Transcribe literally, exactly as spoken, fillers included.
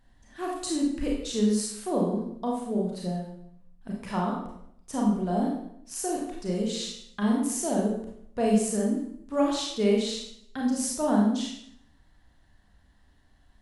Have two pitchers full of water, a cup, tumbler, soap dish and soap, basin, brush dish and a sponge.